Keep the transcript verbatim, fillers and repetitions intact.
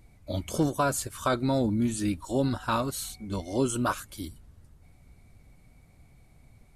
On trouvera ces fragments au musée Groam House de Rosemarkie.